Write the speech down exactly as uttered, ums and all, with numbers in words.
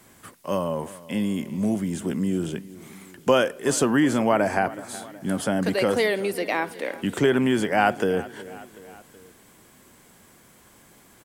of any movies with music. But it's a reason why that happens. You know what I'm saying? Because they clear the music after. You clear the music after.